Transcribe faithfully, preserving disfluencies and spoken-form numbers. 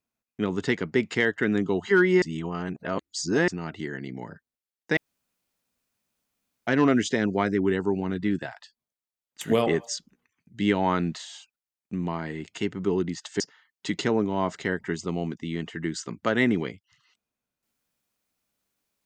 you know, they take a big character and then go, here he is. You want, oh, he's not here anymore. Thank I don't understand why they would ever want to do that. It's, well, it's beyond my capabilities to fix, to killing off characters the moment that you introduce them. But anyway,